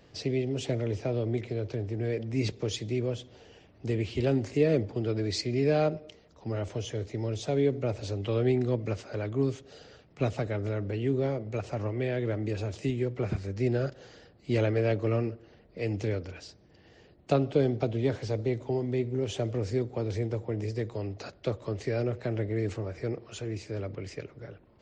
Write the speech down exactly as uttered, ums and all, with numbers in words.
Asimismo, se han realizado mil quinientos treinta y nueve dispositivos de vigilancia en puntos de visibilidad, como el Alfonso X el Sabio, Plaza Santo Domingo, Plaza de la Cruz, Plaza Cardenal Belluga, Plaza Romea, Gran Vía Salcillo, Plaza Cetina y Alameda de Colón, entre otras. Tanto en patrullajes a pie como en vehículos se han producido cuatrocientos cuarenta y siete contactos con ciudadanos que han requerido información o servicio de la policía local.